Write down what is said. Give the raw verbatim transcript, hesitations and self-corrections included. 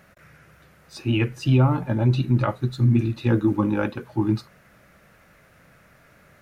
Seyed Zia ernannte ihn dafür zum Militärgouverneur der Provinz.